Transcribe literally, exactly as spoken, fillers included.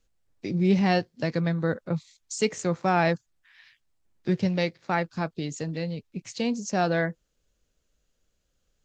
we had like a member of six or five, we can make five copies and then you exchange each other.